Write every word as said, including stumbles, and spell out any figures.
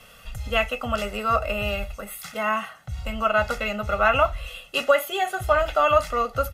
ya que como les digo, eh, pues ya tengo rato queriendo probarlo. Y pues sí, esos fueron todos los productos